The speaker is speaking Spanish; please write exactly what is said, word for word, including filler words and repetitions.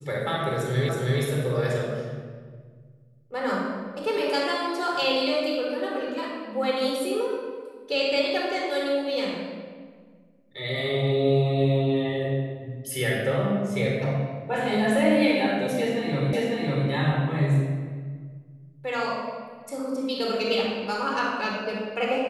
súper fan, pero se me, vi- se me viste todo eso. Bueno, es que me encanta mucho el Lilo porque es una película buenísima que técnicamente no hay ningún villano. Eh, cierto, cierto. Pues en la serie Galactus sí es medio villano, pues. Pero se justifica porque mira, vamos a, a- para que